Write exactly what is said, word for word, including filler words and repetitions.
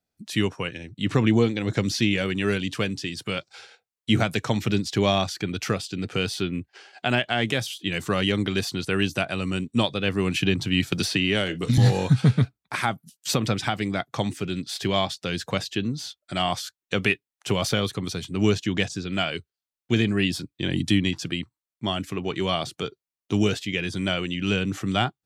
to your point, you know, you probably weren't going to become C E O in your early twenties, but you had the confidence to ask and the trust in the person. And I, I guess, you know, for our younger listeners, there is that element, not that everyone should interview for the C E O, but more have sometimes having that confidence to ask those questions and ask a bit to our sales conversation. The worst you'll get is a no, within reason. You know, you do need to be mindful of what you ask, but the worst you get is a no, and you learn from that.